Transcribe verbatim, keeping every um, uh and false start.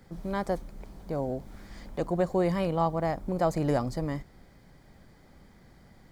น่าจะเดี๋ยวเดี๋ยวกูไปคุยให้อีกรอบก็ได้มึงจะเอาสีเหลืองใช่ไหม